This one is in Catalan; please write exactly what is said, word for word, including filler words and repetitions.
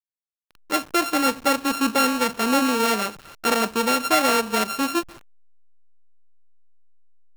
Les persones participants estan obligades a retirar-se de l'exercici